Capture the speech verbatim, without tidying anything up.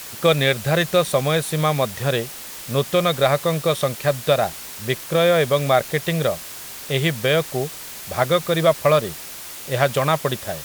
ଏକ ନିର୍ଦ୍ଧାରିତ ସମୟ ସୀମା ମଧ୍ୟରେ ନୂତନ ଗ୍ରାହକଙ୍କ ସଂଖ୍ୟା ଦ୍ୱାରା ବିକ୍ରୟ ଏବଂ ମାର୍କେଟିଂର ଏହି ବ୍ୟୟକୁ ଭାଗ କରିବା ଫଳରେ ଏହା ଜଣାପଡ଼ିଥାଏ ।